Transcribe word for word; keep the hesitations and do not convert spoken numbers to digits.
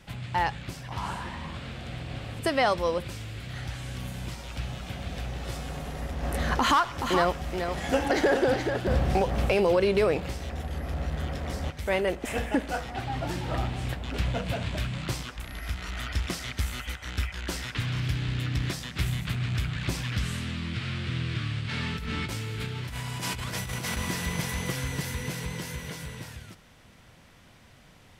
Uh, it's available with a hop. A hop. No, no. Emma, what are you doing? Brandon.